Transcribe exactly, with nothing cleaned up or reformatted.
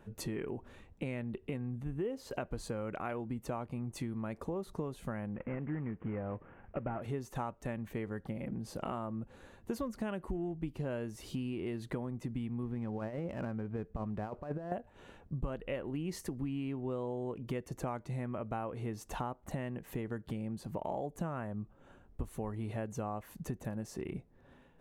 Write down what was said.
too. And in this episode, I will be talking to my close, close friend, Andrew Nucchio, about his top ten favorite games. Um, this one's kind of cool because he is going to be moving away, and I'm a bit bummed out by that. But at least we will get to talk to him about his top ten favorite games of all time before he heads off to Tennessee.